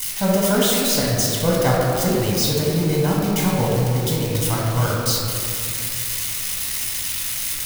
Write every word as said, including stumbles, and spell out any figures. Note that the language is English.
Have the first few sentences worked out completely so that you may not be troubled in the beginning to find words.